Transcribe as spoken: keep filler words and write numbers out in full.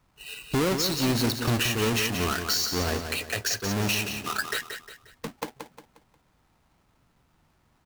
He also uses punctuation marks like exclamation mark.